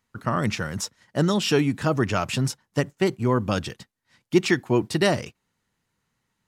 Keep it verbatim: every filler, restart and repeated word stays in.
for car insurance, and they'll show you coverage options that fit your budget. Get your quote today